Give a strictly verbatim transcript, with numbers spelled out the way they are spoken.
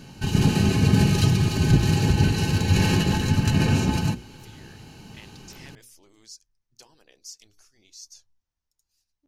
and Tamiflu's dominance increased.